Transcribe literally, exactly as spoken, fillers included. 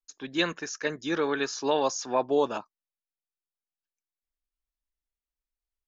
Студенты скандировали слово «свобода».